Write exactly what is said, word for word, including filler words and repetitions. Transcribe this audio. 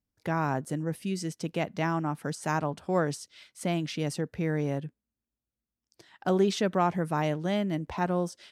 gods and refuses to get down off her saddled horse, saying she has her period. Alicia brought her violin and pedals,